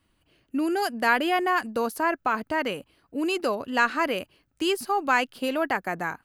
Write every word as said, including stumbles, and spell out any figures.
ᱱᱩᱱᱟᱹᱜ ᱫᱟᱲᱮᱭᱟᱱᱟᱜ ᱫᱚᱥᱟᱨ ᱯᱟᱦᱴᱟ ᱨᱮ ᱩᱱᱤ ᱫᱚ ᱞᱟᱦᱟᱨᱮ ᱛᱤᱥᱦᱚᱸ ᱵᱟᱭ ᱠᱷᱮᱞᱚᱸᱰ ᱟᱠᱟᱫᱟ ᱾